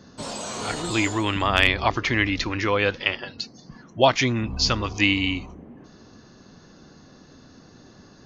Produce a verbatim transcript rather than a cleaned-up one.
I'd really ruin my opportunity to enjoy it, and watching some of the